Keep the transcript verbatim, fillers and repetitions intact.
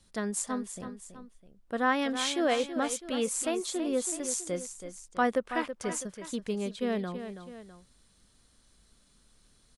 done something, but I am sure it must be essentially assisted by the practice of keeping a journal.